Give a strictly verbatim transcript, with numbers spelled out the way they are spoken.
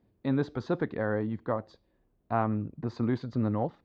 in this specific area, you've got um, the Seleucids in the north,